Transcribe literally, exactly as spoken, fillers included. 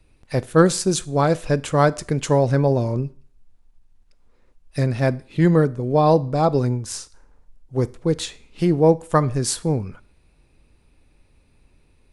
At first his wife had tried to control him alone, and had humored the wild babblings with which he woke from his swoon.